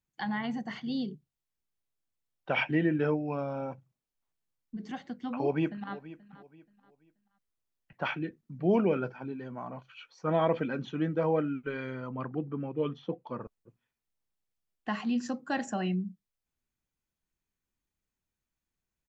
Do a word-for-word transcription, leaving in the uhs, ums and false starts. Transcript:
انا عايزة تحليل. تحليل اللي هو بتروح هو تطلبه في بيب المعمل. تحليل بول ولا تحليل ايه؟ ما اعرفش، بس انا اعرف الانسولين ده هو اللي مربوط بموضوع السكر. تحليل سكر صايم.